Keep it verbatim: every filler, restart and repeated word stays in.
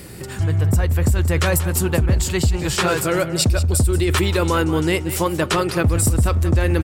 Mit der Zeit wechselt der Geist mehr zu der menschlichen Gestalt. Falls Rap nicht klappt, musst du dir wieder mal Moneten von der Bank leihen. Wolltest ertappt in deinem